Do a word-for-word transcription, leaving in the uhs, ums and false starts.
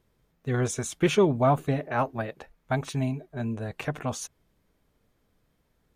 There is a special welfare outlet functioning in the capital city.